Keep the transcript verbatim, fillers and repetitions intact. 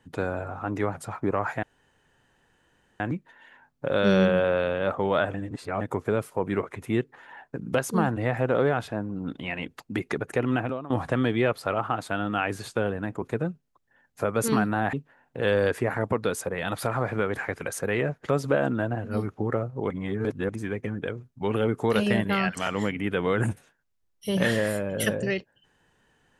كنت عندي واحد صاحبي راح يعني. امم. آه هو اهل النادي هناك وكده، فهو بيروح كتير. بسمع ان هي حلوه قوي، عشان يعني بيك- بتكلم انها حلوه، انا مهتم بيها بصراحه عشان انا عايز اشتغل هناك وكده. فبسمع امم. انها آه فيها حاجات برضه اثريه. انا بصراحه بحب قوي الحاجات الاثريه، بلس بقى ان انا غاوي كوره، والانجليزي ده جامد قوي. بقول غاوي كوره ايوه تاني، طبعا. يعني معلومه جديده بقول. ايوه. خدت آه بالي.